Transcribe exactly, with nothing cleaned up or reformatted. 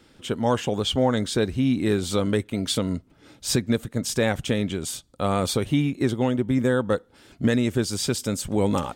Chip Marshall this morning said he is uh, making some significant staff changes. Uh, so he is going to be there, but many of his assistants will not.